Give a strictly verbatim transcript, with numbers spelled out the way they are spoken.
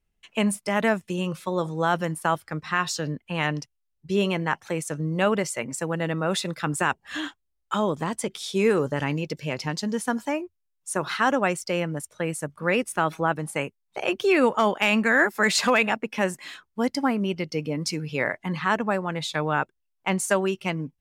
instead of being full of love and self-compassion and being in that place of noticing. So when an emotion comes up, oh, that's a cue that I need to pay attention to something. So how do I stay in this place of great self-love and say, thank you, oh, anger, for showing up, because what do I need to dig into here? And how do I want to show up? And so we can